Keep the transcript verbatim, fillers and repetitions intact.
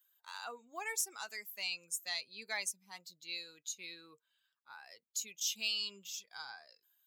Uh, what are some other things that you guys have had to do to uh, to change uh,